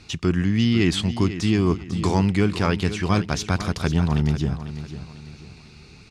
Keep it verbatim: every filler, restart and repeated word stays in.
Un petit peu de lui et son côté euh, grande gueule caricaturale passe pas très très bien dans les médias.